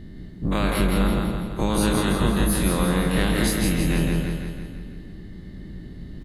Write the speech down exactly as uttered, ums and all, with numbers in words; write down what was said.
Vatican pose come condizione che allestire